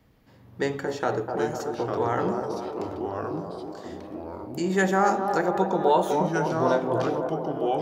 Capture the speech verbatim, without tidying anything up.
Bem encaixado com essa ponto arma. E já já, daqui a pouco eu mostro.